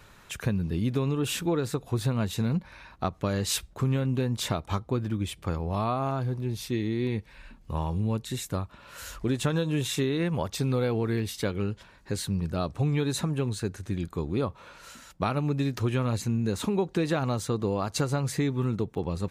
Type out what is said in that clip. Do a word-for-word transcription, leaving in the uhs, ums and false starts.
축했는데 이 돈으로 시골에서 고생하시는 아빠의 십구 년 된 차 바꿔드리고 싶어요. 와, 현준 씨 너무 멋지시다. 우리 전현준 씨 멋진 노래 월요일 시작을 했습니다. 복요리 삼 종 세트 드릴 거고요. 많은 분들이 도전하셨는데 선곡되지 않았어도 아차상 세 분을 더 뽑아서